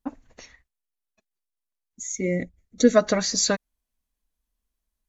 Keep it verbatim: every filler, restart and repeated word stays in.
Sì. Tu hai fatto la stessa.